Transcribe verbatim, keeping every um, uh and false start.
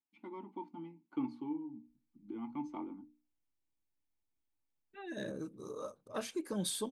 Acho que agora o povo também cansou, deu uma cansada, né? É, acho que cansou